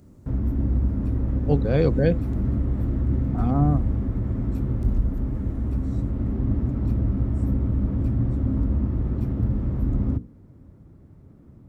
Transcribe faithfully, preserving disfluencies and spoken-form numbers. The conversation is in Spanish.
Ok, ok. Ah,